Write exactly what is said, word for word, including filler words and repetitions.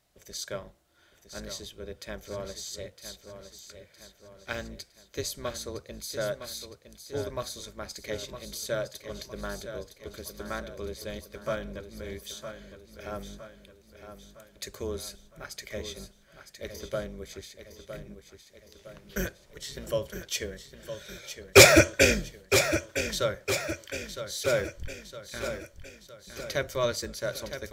of the skull, and this is where the temporalis sits. And this muscle inserts, all the muscles of mastication insert onto the mandible, because the mandible is the, the bone that moves um, um, to cause mastication. It's the bone which is which is involved with chewing. Sorry. So, so, so, the temporalis inserts onto the